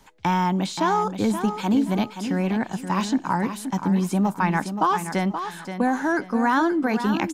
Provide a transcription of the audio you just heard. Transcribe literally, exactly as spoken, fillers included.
And Michelle, and Michelle is the Penny Vinnick Curator of Fashion Arts at the Museum of Fine Arts Boston, where her groundbreaking